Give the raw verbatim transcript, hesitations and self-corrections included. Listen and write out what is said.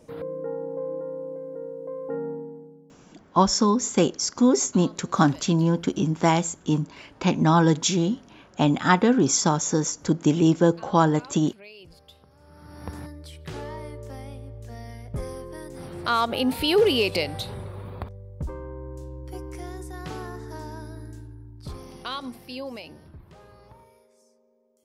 Also said schools need to continue to invest in technology and other resources to deliver quality. I'm infuriated. I'm fuming.